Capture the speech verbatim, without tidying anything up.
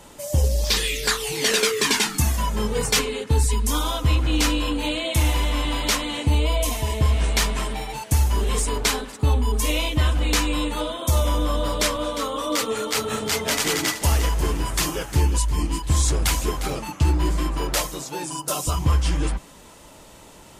O Espírito se move em mim, é, é, por isso eu canto como rei Davi. Oh, oh, oh. É pelo Pai, é pelo Filho, é pelo Espírito Santo que eu canto, que me livrou altas vezes das armadilhas.